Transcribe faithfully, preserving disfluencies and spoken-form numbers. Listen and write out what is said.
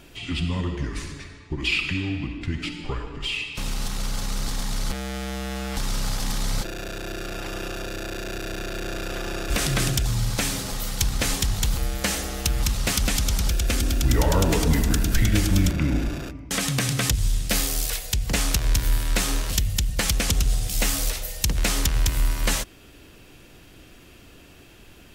is not a gift, but a skill that takes practice. We are what we repeatedly do.